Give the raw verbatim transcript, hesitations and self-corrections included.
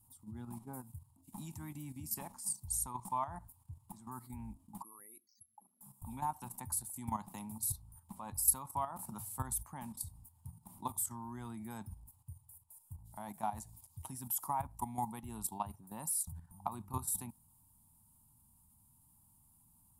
It's really good. The E three D V six so far is working great. I'm gonna have to fix a few more things, but so far for the first print, looks really good. Alright guys, please subscribe for more videos like this. I'll be posting